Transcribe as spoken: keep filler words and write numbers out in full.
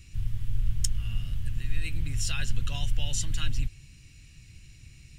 Uh, they, they can be the size of a golf ball, sometimes even